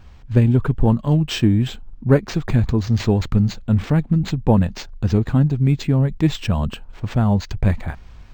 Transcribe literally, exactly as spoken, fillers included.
They look upon old shoes, wrecks of kettles and saucepans, and fragments of bonnets as a kind of meteoric discharge for fowls to peck at.